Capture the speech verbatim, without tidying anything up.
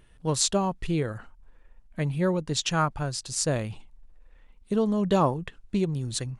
We'll stop here and hear what this chap has to say. It'll no doubt be amusing.